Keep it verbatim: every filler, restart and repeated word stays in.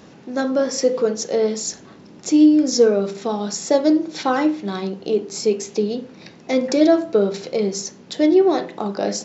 Number sequence is T zero four seven five nine eight six D and date of birth is twenty one August